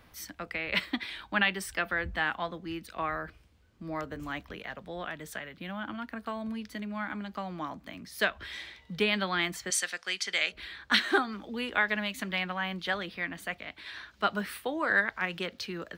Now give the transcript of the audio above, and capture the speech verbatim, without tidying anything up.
Okay, when I discovered that all the weeds are more than likely edible, I decided, you know what, I'm not going to call them weeds anymore. I'm going to call them wild things. So dandelion specifically today. Um, we are going to make some dandelion jelly here in a second. But before I get to